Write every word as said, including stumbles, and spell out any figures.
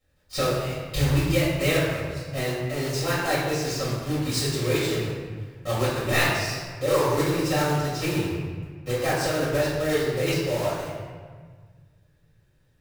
So can we get there first? And, and it's not like this is some fluky situation uh, with the Mets. They're a really talented team. They've got some of the best players in baseball.